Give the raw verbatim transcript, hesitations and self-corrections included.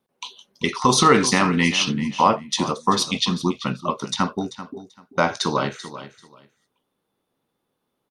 A closer examination brought to the first ancient blueprint of the temple back to life.